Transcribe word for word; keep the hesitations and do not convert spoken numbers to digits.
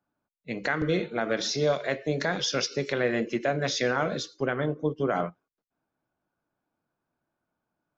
En canvi, la versió ètnica sosté que la identitat nacional és purament cultural.